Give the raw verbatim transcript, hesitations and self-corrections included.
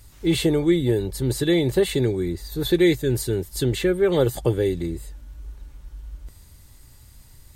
Icenwiyen ttmeslayen tacenwit, tutlayt-nsen tettemcabi ar teqbaylit.